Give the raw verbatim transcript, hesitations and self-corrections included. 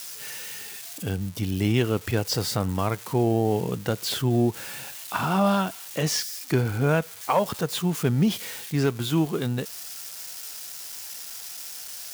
ähm, die leere Piazza San Marco dazu. Aber es gehört auch dazu für mich dieser Besuch in